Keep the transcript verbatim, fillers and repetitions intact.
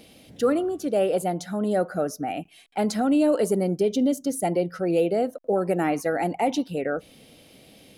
Joining me today is Antonio Cosme. Antonio is an Indigenous descended creative, organizer, and educator